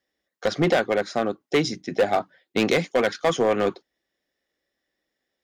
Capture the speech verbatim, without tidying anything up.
Kas midagi oleks saanud teisiti teha ning ehk oleks kasu olnud